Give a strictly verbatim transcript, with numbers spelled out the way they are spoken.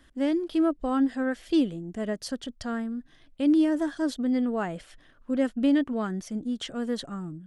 Then came upon her a feeling that at such a time any other husband and wife would have been at once in each other's arms.